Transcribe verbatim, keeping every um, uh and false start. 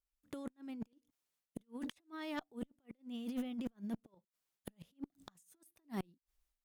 ടൂർണമെന്റിൽ രൂക്ഷമായ ഒരു പട് നേരിടേണ്ടി വന്നപ്പോൾ റഹീം അസ്വസ്ഥനായി.